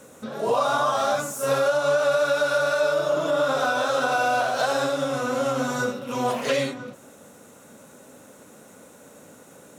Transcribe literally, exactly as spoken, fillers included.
وعسى أن تحب